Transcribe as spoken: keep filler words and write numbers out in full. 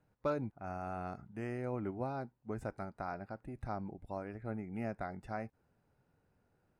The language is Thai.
Apple อ่า Dell หรือว่าบริษัทต่างๆนะครับที่ทำอุปกรณ์อิเล็กทรอนิกส์เนี่ยต่างใช้